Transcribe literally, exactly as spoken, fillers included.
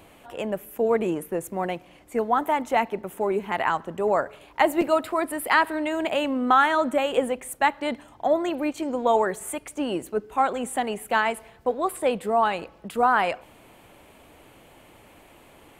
In the forties this morning, so you'll want that jacket before you head out the door. As we go towards this afternoon, a mild day is expected, only reaching the lower sixties with partly sunny skies, but we'll stay dry. dry.